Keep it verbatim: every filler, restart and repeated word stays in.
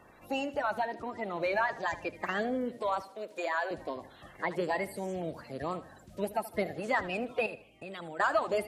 Fin te vas a ver con Genoveva, la que tanto has tuiteado y todo. Al llegar es un mujerón. Tú estás perdidamente enamorado de